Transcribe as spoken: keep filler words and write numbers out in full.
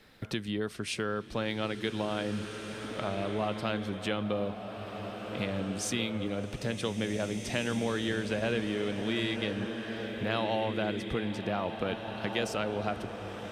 Active year for sure, playing on a good line, uh, a lot of times with Jumbo, and seeing, you know, the potential of maybe having ten or more years ahead of you in the league, and now all of that is put into doubt. But I guess I will have to